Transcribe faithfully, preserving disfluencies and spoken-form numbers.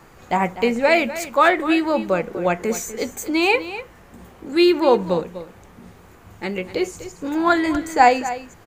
That is why it's called weaver bird. What is its name? Weaver bird. And it is small in size.